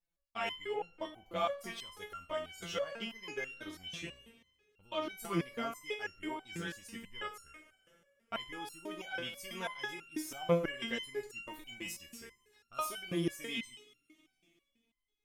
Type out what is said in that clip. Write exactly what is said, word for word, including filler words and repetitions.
ай пи о, покупка акций частной компании США и календарь размещения. Вложиться в американские ай пи о из Российской Федерации. ай пи о сегодня объективно один из самых привлекательных типов инвестиций. Особенно если речь